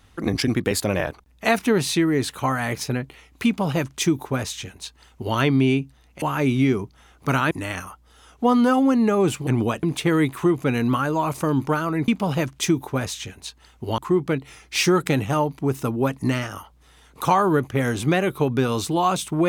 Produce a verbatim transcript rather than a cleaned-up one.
and shouldn't be based on an ad. After a serious car accident, people have two questions. Why me? Why you? But I'm now. Well, no one knows when what. I'm Terry Crouppen and my law firm Brown, and people have two questions. Why? Crouppen sure can help with the what now. Car repairs, medical bills, lost wages.